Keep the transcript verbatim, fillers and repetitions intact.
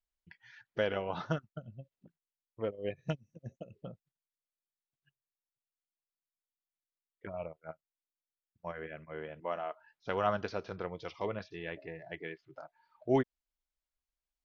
Pero, pero bien, claro, claro. Muy bien, muy bien. Bueno, seguramente se ha hecho entre muchos jóvenes y hay que, hay que disfrutar. Uy,